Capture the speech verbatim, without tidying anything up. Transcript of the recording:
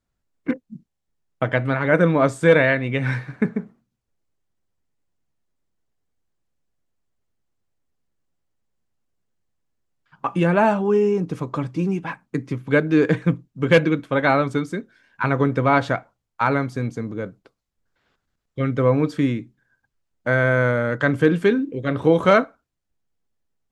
فكانت من الحاجات المؤثرة يعني جدا. آه، يا لهوي انت فكرتيني بقى، انت بجد بجد كنت بتفرج على عالم سمسم. انا كنت بعشق عالم سمسم بجد، كنت بموت فيه. آه كان فلفل وكان خوخة.